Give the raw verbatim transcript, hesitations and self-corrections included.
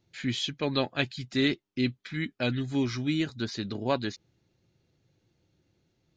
fut cependant acquitté et put à nouveau jouir de ses droits de citoyen.